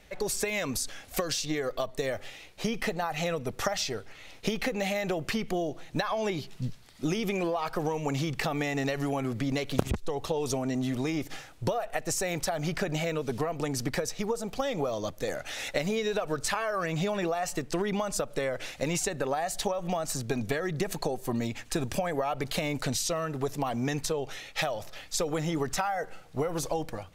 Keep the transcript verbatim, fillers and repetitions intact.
Michael Sam's first year up there, he could not handle the pressure. He couldn't handle people not only leaving the locker room when he'd come in and everyone would be naked, you just throw clothes on and you leave. But at the same time, he couldn't handle the grumblings because he wasn't playing well up there. And he ended up retiring. He only lasted three months up there. And he said the last twelve months has been very difficult for me to the point where I became concerned with my mental health. So when he retired, where was Oprah?